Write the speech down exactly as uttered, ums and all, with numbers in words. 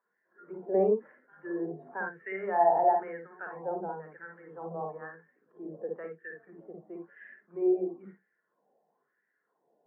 des plaintes de, du français à, à la maison, par exemple, dans la grande région de Montréal, qui est peut-être plus critique. Mais